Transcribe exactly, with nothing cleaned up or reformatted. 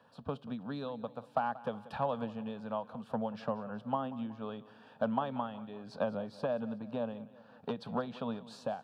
supposed to be real, but the fact of television is it all comes from one showrunner's mind usually, and my mind is, as I said in the beginning, it's racially obsessed.